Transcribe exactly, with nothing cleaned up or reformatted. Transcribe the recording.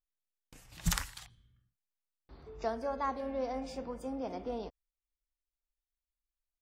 拯救大兵瑞恩是部经典的电影。